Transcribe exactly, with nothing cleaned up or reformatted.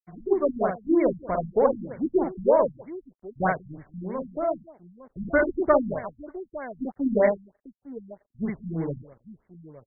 A diplomacia para boas discussões da dissimulação. Perguntando, o que é dissimulação?